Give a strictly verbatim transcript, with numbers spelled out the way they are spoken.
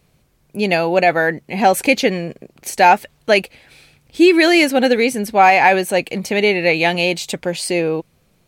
you know, whatever, Hell's Kitchen stuff. Like, he really is one of the reasons why I was, like, intimidated at a young age to pursue